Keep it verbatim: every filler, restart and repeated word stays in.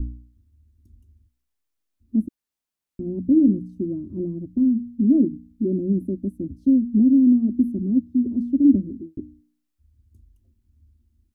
ya bayyana cewa a Laraba yau yanayin zai kasance na rana bisa maki ashirin da hudu.